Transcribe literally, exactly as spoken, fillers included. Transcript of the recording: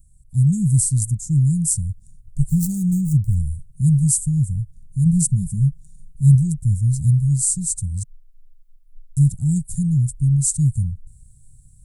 I know this is the true answer, because I know the boy, and his father, and his mother, and his brothers and his sisters, that I cannot be mistaken.